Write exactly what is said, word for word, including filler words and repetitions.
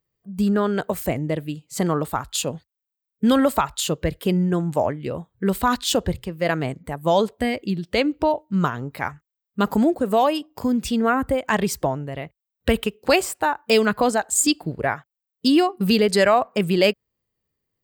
di non offendervi se non lo faccio. Non lo faccio perché non voglio, lo faccio perché veramente a volte il tempo manca. Ma comunque voi continuate a rispondere, perché questa è una cosa sicura. Io vi leggerò e vi leggo